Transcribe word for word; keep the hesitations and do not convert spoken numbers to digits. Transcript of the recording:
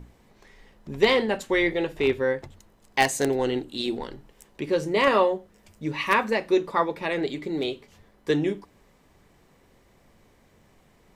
then that's where you're going to favor S N one and E one. Because now you have that good carbocation that you can make. The new